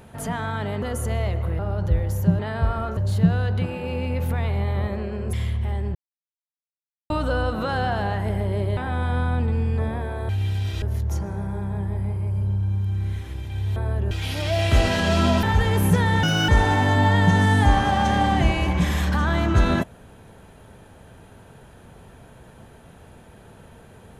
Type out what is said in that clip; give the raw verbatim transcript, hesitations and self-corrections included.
Down in the sacred, oh, there's so now that you're different, and the vibe around enough time. Hell, other side, I'm a